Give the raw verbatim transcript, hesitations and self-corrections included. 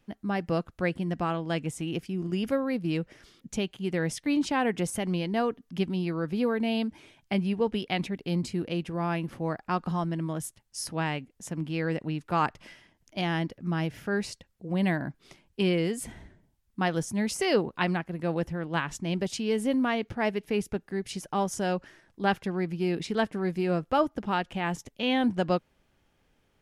my book, Breaking the Bottle Legacy, if you leave a review, take either a screenshot or just send me a note, give me your reviewer name, and you will be entered into a drawing for Alcohol Minimalist swag, some gear that we've got. And my first winner is my listener, Sue. I'm not going to go with her last name, but she is in my private Facebook group. She's also left a review. She left a review of both the podcast and the book.